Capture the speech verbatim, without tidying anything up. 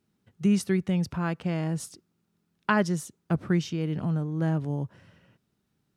These Three Things podcast, I just appreciate it on a level